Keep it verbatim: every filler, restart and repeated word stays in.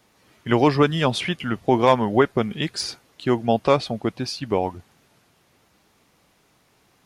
Il rejoignit ensuite le programme Weapon X, qui augmenta son côté cyborg.